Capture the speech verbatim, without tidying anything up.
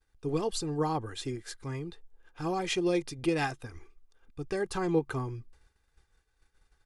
"The whelps and robbers," he exclaimed. "How I should like to get at them! But their time will come."